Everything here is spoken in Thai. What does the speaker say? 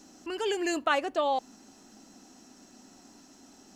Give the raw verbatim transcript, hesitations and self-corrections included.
มึงก็ลืมๆไปก็จบ